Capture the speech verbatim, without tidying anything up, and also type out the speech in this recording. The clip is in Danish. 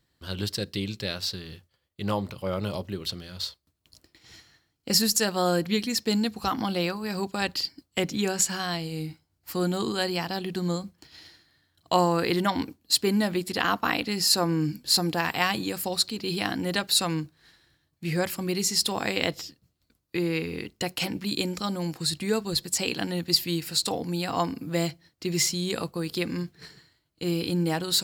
havde lyst til at dele deres øh, enormt rørende oplevelser med os. Jeg synes, det har været et virkelig spændende program at lave. Jeg håber, at, at I også har øh, fået noget ud af det, jer der har lyttet med. Og et enormt spændende og vigtigt arbejde, som, som der er i at forske i det her. Netop som vi hørte fra Mettes historie, at øh, der kan blive ændret nogle procedurer på hospitalerne, hvis vi forstår mere om, hvad det vil sige at gå igennem øh, en nærdøds